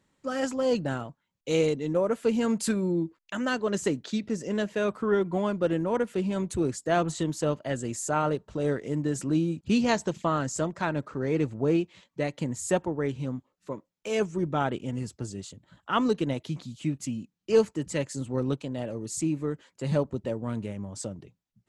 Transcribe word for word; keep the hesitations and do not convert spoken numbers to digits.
last leg now. And in order for him to, I'm not going to say keep his N F L career going, but in order for him to establish himself as a solid player in this league, he has to find some kind of creative way that can separate him from everybody in his position. I'm looking at Keke Coutee if the Texans were looking at a receiver to help with that run game on Sunday.